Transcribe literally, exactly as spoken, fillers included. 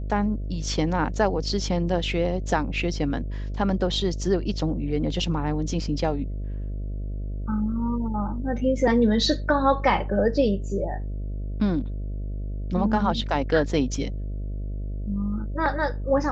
单以前啊，在我之前的学长学姐们，他们都是只有一种语言，也就是马来文进行教育。哦，那听起来你们是刚好改革了这一届。嗯，我们刚好是改革了这一届。嗯，那那我想。